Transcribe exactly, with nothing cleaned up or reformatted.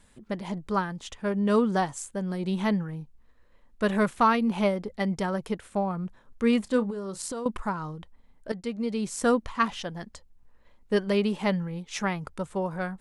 but had blanched her no less than Lady Henry. But her fine head and delicate form breathed a will so proud, a dignity so passionate, that Lady Henry shrank before her